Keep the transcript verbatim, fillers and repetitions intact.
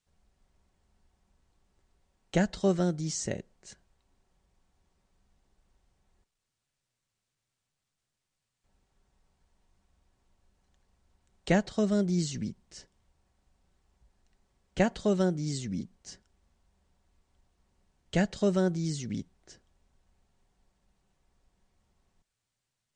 quatre-vingt-dix-sept, quatre-vingt-dix-huit, quatre-vingt-dix-huit, quatre-vingt-dix-huit,